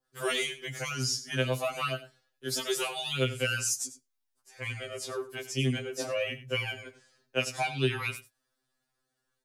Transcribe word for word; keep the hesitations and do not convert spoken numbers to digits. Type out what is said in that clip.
great because, you know, if I'm not, if somebody's not willing to invest ten minutes or fifteen minutes, right, then that's probably a red